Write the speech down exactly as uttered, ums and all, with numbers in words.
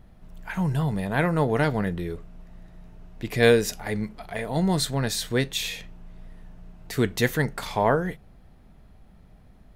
I don't know, man. I don't know what I want to do. Because I, I almost want to switch to a different car.